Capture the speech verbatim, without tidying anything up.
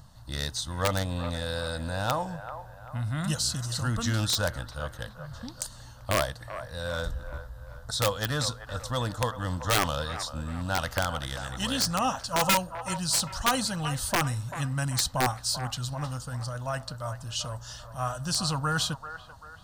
It's running uh, now? Mm-hmm. Yes, it is through open. June second. Okay. Mm-hmm. All right. Uh, so it is a thrilling courtroom drama. It's not a comedy in any way. It is not, although it is surprisingly funny in many spots, which is one of the things I liked about this show. Uh, this is a rare situation.